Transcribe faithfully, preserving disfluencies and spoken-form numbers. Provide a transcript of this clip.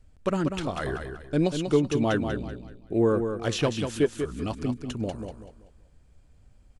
But I'm tired, and must go to my room, or I shall be fit for nothing tomorrow.